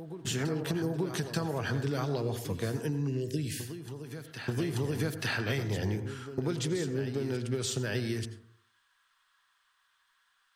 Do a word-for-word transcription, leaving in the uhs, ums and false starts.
يمكن نقول كالتمر الحمد لله الله وفق، يعني انه نظيف نظيف يفتح نظيف نظيف يفتح العين يعني، وبالجبيل من الجبيل الصناعيه